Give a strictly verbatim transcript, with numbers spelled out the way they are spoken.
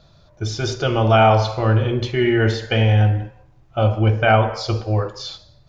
The system allows for an interior span of without supports.